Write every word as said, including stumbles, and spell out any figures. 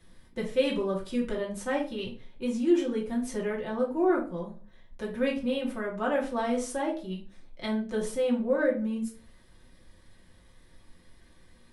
The fable of Cupid and Psyche is usually considered allegorical. The Greek name for a butterfly is Psyche, and the same word means